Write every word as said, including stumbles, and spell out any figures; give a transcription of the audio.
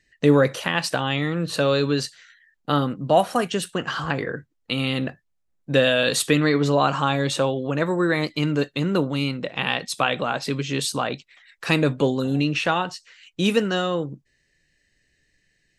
They were a cast iron, so it was um, ball flight just went higher, and the spin rate was a lot higher. So whenever we were in the in the wind at Spyglass, it was just like kind of ballooning shots, even though